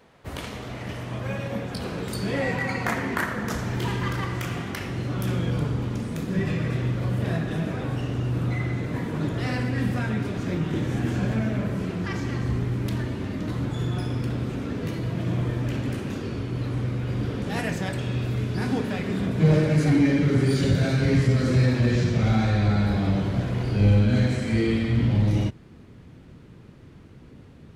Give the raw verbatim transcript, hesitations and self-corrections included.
Következő mérkőzésre felkészül az egyes pályára. The next game